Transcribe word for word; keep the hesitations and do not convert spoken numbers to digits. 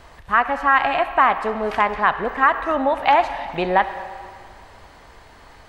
ภาคชา เอ เอฟ แปด จูงมือแฟนคลับลูกค้า True Move Edge บินลัด